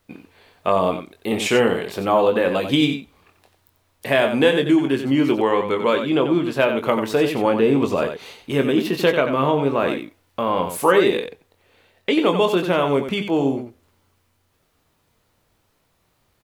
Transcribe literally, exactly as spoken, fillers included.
um, insurance and all of that. Like he have nothing to do with this music world, but right, you know, we were just having a conversation one day. He was like, "Yeah, man, you should check out my homie like um, Fred." And you know, most of the time when people